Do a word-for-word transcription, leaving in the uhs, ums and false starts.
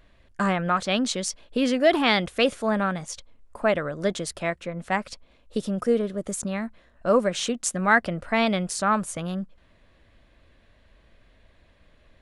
I am not anxious. He's a good hand, faithful and honest. Quite a religious character, in fact," he concluded with a sneer. "Overshoots the mark in praying and psalm singing."